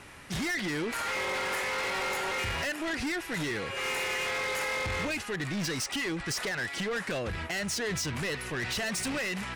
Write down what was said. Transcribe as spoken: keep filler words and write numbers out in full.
hear you, and we're here for you. Wait for the D J's cue to scan our Q R code, answer and submit for a chance to win